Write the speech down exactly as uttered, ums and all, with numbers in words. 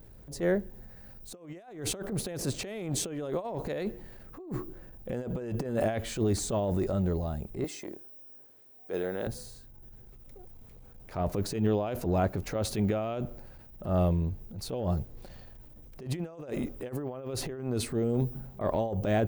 here. So yeah, your circumstances change, so you're like, oh, okay, whew. And, but it didn't actually solve the underlying issue. Bitterness, conflicts in your life, a lack of trust in God, um, and so on. Did you know that every one of us here in this room are all bad